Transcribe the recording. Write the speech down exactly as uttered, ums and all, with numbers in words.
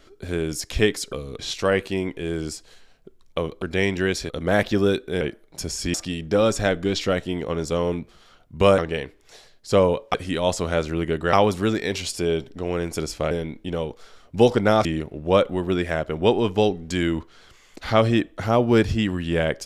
His kicks, uh, striking is uh, dangerous, immaculate. Uh, to see he does have good striking on his own, but game. So he also has really good ground. I was really interested going into this fight, and you know, Volkanovski, what would really happen? What would Volk do? How he how would he react